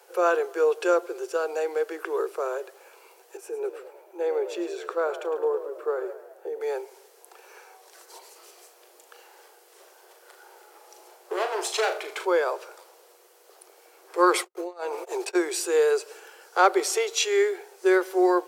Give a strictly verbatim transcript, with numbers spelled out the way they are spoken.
and built up, and that thy name may be glorified. It's in the name of Jesus Christ our Lord we pray. Amen. Romans chapter twelve, verse one and two says, I beseech you, therefore,